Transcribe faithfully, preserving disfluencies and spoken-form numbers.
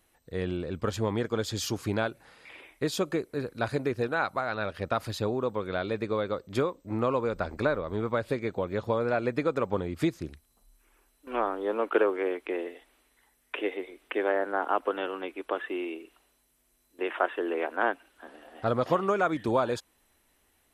el, el próximo miércoles es su final. Eso que la gente dice, nah, va a ganar el Getafe seguro porque el Atlético... Yo no lo veo tan claro. A mí me parece que cualquier jugador del Atlético te lo pone difícil. No, yo no creo que, que, que, que vayan a, a poner un equipo así de fácil de ganar. A lo mejor no el habitual, es